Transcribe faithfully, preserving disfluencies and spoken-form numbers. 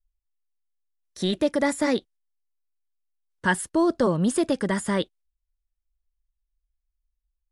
聞いてください。パスポートを見せてください。